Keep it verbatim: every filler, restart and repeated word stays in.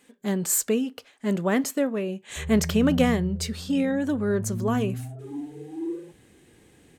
and spake, and went their way, and came again to hear the words of life.